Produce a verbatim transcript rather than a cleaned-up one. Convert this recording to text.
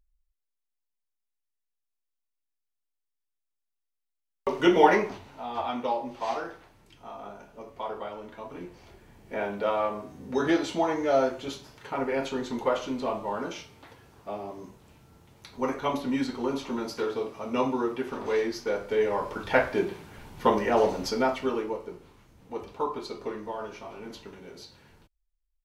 Good morning. Uh, I'm Dalton Potter uh, of the Potter Violin Company, and um, we're here this morning uh, just kind of answering some questions on varnish. Um, when it comes to musical instruments, there's a, a number of different ways that they are protected from the elements, and that's really what the what the purpose of putting varnish on an instrument is.